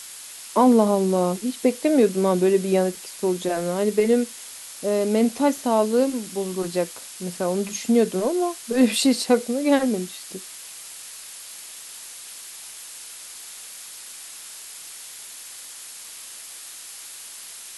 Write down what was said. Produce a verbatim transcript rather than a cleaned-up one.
Allah Allah. Hiç beklemiyordum ha böyle bir yan etkisi olacağını. Hani benim e, mental sağlığım bozulacak. Mesela onu düşünüyordum ama böyle bir şey hiç aklıma gelmemişti.